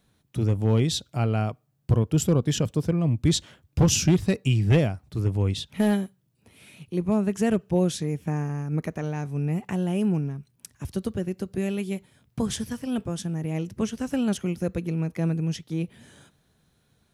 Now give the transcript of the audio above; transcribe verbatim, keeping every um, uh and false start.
του The Voice, αλλά πρωτού στο ρωτήσω αυτό θέλω να μου πεις πώς σου ήρθε η ιδέα του The Voice. Λοιπόν, δεν ξέρω πόσοι θα με καταλάβουνε, αλλά ήμουνα αυτό το παιδί το οποίο έλεγε πόσο θα ήθελα να πάω σε ένα reality, πόσο θα ήθελα να ασχοληθώ επαγγελματικά με τη μουσική,